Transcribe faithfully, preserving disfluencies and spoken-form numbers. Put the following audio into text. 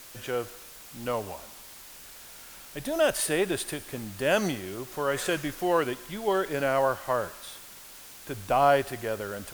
of no one. I do not say this to condemn you, for I said before that you were in our hearts, to die together and to